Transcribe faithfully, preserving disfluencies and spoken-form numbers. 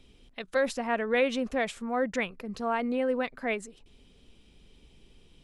At first I had a raging thirst for more drink until I nearly went crazy.